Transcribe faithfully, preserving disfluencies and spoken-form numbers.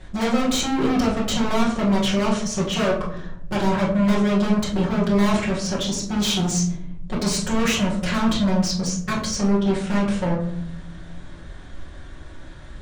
Never too endeavoured to laugh at my triumphs a joke, but I hope never again to behold laughter of such a species. The distortion of countenance was absolutely frightful.